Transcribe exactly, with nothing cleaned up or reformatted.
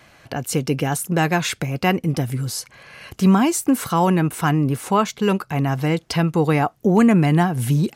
erzählte Gerstenberger später in Interviews. Die meisten Frauen empfanden die Vorstellung einer Welt temporär ohne Männer wie